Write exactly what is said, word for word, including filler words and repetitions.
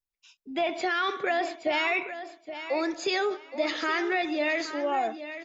The town prospered until the Hundred Years' War.